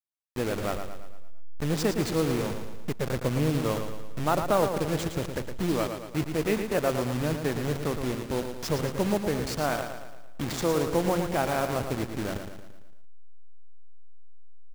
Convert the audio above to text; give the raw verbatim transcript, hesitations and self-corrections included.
de verdad. En ese episodio, que te recomiendo, Marta ofrece su perspectiva, diferente a la dominante de nuestro tiempo, sobre cómo pensar y sobre cómo encarar la felicidad.